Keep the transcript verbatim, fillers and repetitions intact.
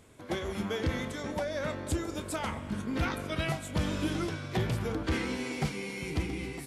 Well, you made your way up to the top, nothing else will do. It's the